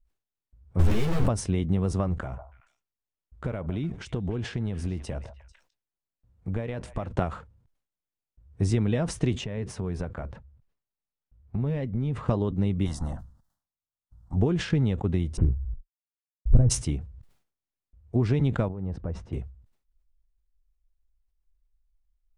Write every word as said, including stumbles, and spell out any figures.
Время последнего звонка. Корабли, что больше не взлетят. Горят в портах. Земля встречает свой закат. Мы одни в холодной бездне. Больше некуда идти. Прости. Уже никого не спасти.